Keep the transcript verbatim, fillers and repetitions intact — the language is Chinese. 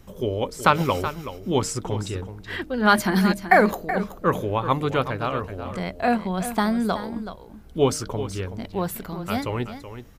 活三楼卧室空间。为什么要强调二活？二活啊，他们都叫台大二活。对，二活三楼卧室空间。对，卧室空间。总